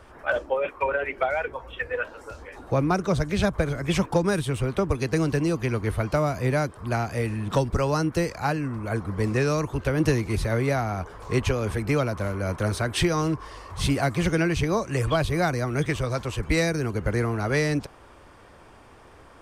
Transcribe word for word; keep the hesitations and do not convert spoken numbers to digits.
para poder cobrar y pagar con billeteras a tarjeta. Juan Marcos, aquellas aquellos comercios, sobre todo porque tengo entendido que lo que faltaba era la, el comprobante al, al vendedor justamente de que se había hecho efectiva la, tra, la transacción. Si a aquello que no les llegó, les va a llegar, digamos, no es que esos datos se pierden o que perdieron una venta.